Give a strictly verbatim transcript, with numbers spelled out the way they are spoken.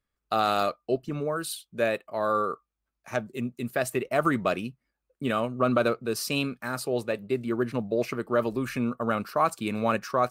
uh, opium wars that are have in, infested everybody, you know, run by the, the same assholes that did the original Bolshevik revolution around Trotsky and wanted Trotsky